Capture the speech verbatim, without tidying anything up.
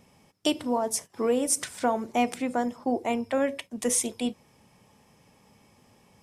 It was raised from everyone who entered the city.